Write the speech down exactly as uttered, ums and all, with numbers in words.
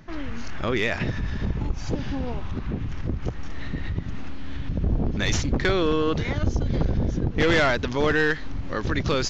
Oh yeah. That's so cool. Nice and cold. Yes, it is. Here we are at the border. We're pretty close